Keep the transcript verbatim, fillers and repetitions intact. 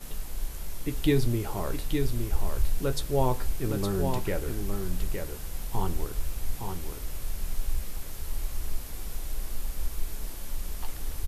It gives me heart. It gives me heart. Let's walk and Let's learn walk together. And learn together. Onward. Onward.